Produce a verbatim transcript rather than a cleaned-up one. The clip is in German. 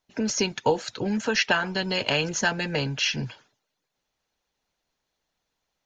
Schnecken sind oft unverstandene, einsame Menschen.